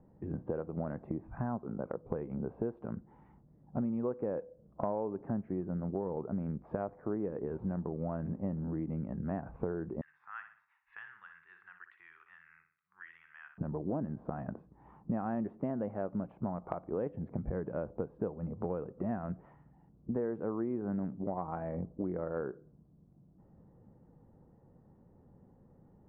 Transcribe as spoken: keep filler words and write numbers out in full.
is instead of the one or two thousand that are plaguing the system. I mean, you look at all the countries in the world. I mean, South Korea is number one in reading and math, third in science. Finland is number two in reading and math, number one in science. Now, I understand they have much smaller populations compared to us, but still, when you boil it down, there's a reason why we are